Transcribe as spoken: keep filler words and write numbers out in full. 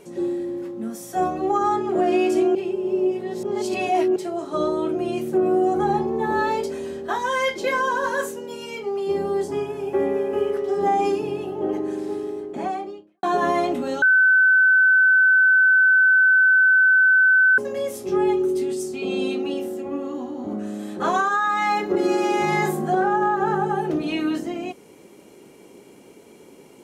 No someone waiting is here to hold me through the night. I just need music playing. Any kind will give me strength to see me through. I miss the